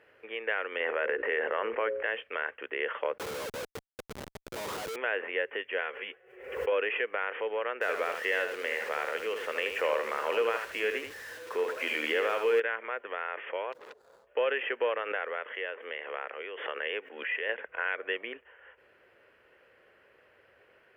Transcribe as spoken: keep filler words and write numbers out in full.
این در محور تهران پاکدشت محدوده خاطر. آخرین وضعیت جوی: بارش برف و باران در برخی از محورهای استانهای چهارمحال و بختیاری، کهگیلویه و وای رحمت و فار. بارش باران در برخی از محورهای استانهای بوشهر، اردبیل،